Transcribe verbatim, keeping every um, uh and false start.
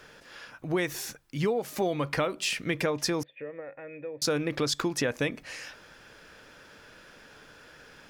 with your former coach, Mikael Tillström, and also Nicholas Kulti, I think.